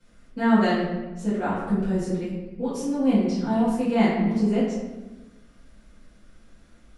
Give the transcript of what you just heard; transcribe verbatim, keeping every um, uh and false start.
"Now then," said Ralph composedly, "what's in the wind? I ask again, what is it?"